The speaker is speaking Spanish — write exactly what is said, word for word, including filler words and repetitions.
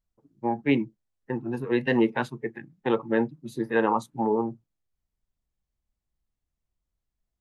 un fin. Entonces, ahorita en mi caso que te, te lo comento, pues sí, era más como un,